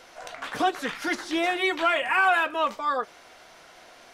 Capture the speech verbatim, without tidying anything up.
Punch the Christianity right out of that motherfucker!